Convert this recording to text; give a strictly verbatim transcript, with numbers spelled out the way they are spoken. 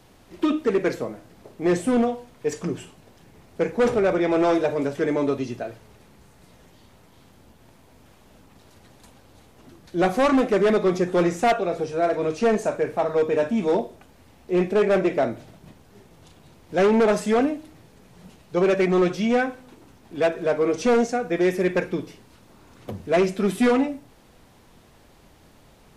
tutte le persone, nessuno escluso. Per questo lavoriamo noi, la Fondazione Mondo Digitale. La forma in cui abbiamo concettualizzato la società della conoscenza per farlo operativo è in tre grandi campi. La innovazione, dove la tecnologia, la, la conoscenza deve essere per tutti. La istruzione,